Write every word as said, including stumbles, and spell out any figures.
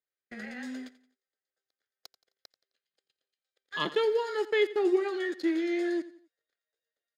I don't wanna face the world in tears.